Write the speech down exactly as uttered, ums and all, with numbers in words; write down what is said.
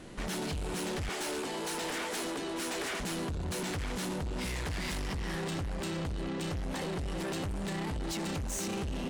I never met, you can see.